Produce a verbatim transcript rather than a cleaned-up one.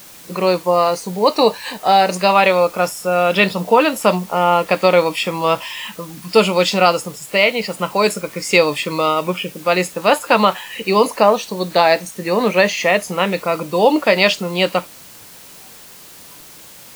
игрой в субботу, разговаривала как раз с Джеймсом Коллинсом, который, в общем, тоже в очень радостном состоянии сейчас находится, как и все, в общем, бывшие футболисты Вест Хэма, и он сказал, что вот да, этот стадион уже ощущается нами как дом, конечно, не так